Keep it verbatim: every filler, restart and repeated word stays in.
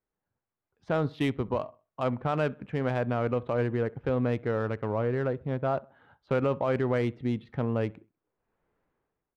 It sounds stupid, but I'm kind of between my head now. I'd love to either be like a filmmaker or like a writer, like thing like that. So I'd love either way to be just kind of like